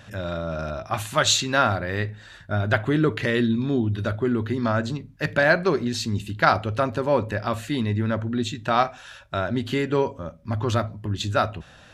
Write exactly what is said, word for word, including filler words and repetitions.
uh, affascinare uh, da quello che è il mood, da quello che immagini, e perdo il significato. Tante volte a fine di una pubblicità uh, mi chiedo uh, ma cosa ha pubblicizzato?